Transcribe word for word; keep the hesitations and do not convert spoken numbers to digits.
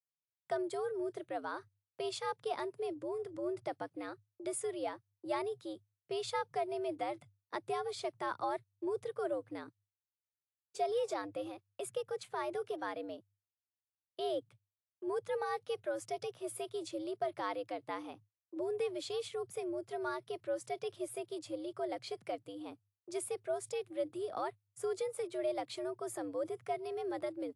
कमजोर मूत्र प्रवाह, पेशाब के अंत में बूंद बूंद टपकना, डिसूरिया यानी कि पेशाब करने में दर्द, अत्यावश्यकता और मूत्र को रोकना। चलिए जानते हैं इसके कुछ फायदों के बारे में। एक, मूत्रमार्ग के प्रोस्टेटिक हिस्से की झिल्ली पर कार्य करता है। बूंदें विशेष रूप से मूत्रमार्ग के प्रोस्टेटिक हिस्से की झिल्ली को लक्षित करती हैं, जिससे प्रोस्टेट वृद्धि और सूजन से जुड़े लक्षणों को संबोधित करने में मदद मिलती है।